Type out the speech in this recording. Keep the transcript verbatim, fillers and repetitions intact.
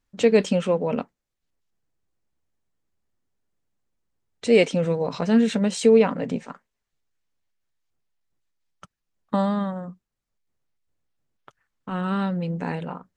这个听说过了，这也听说过，好像是什么修养的地方。啊啊，明白了。